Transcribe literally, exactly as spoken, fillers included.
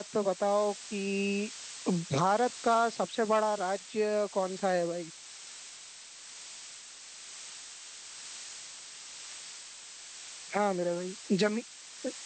तो बताओ कि भारत का सबसे बड़ा राज्य कौन सा है भाई। हाँ मेरे भाई। जमी